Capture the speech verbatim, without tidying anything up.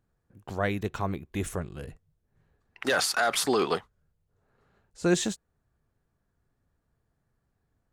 grade a comic differently. Yes, absolutely. So it's just